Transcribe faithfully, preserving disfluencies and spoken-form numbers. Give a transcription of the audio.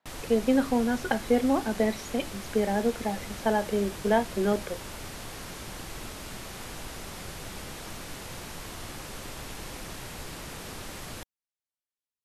Kevin Jonas afirmó haberse inspirado gracias a la película Piloto.